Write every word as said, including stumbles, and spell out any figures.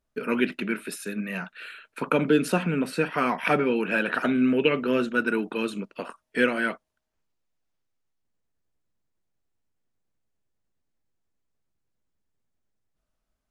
راجل كبير في السن يعني. فكان بينصحني نصيحة حابب أقولها لك عن موضوع الجواز بدري والجواز متأخر. إيه رأيك؟